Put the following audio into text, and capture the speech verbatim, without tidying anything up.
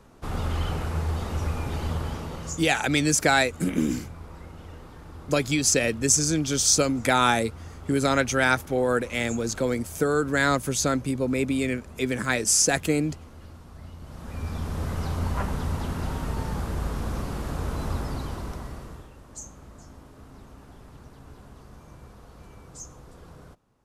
Yeah, I mean, this guy, like you said, this isn't just some guy who was on a draft board and was going third round for some people, maybe even high as second.